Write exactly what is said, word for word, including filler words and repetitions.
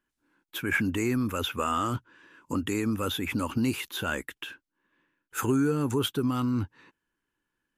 zwischen dem, was war, und dem, was sich noch nicht zeigt. Früher wusste man,